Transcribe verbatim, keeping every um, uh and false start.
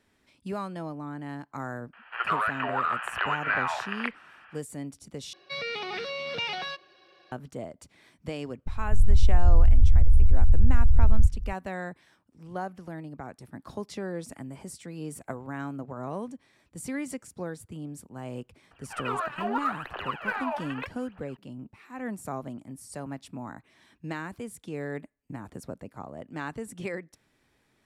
You all know Alana, our co-founder at Sproutable. She listened to the show, loved it. They would pause the show and try to figure out the math problems together. Loved learning about different cultures and the histories around the world. The series explores themes like the stories behind math, critical thinking, code breaking, pattern solving, and so much more. Math is geared, math is what they call it. Math is geared